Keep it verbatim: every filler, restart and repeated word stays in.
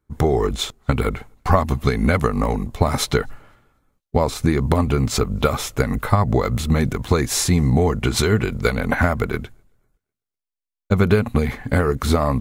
boards, and had probably never known plaster, whilst the abundance of dust and cobwebs made the place seem more deserted than inhabited. Evidently, Erich Zan's